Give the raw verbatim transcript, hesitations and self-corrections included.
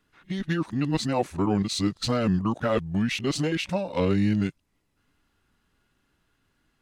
I virkningen snäffrar sett sämre kabbush det snästa in.